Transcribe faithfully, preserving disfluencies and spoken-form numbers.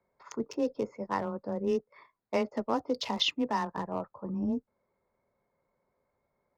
فوتی کسی قرار دارید ارتباط چشمی برقرار کنید.